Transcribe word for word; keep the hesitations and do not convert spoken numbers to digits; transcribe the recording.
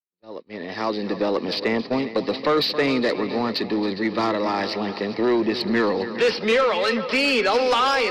development and housing development standpoint, but the first thing that we're going to do is revitalize Lincoln through this mural. This mural, indeed, alive.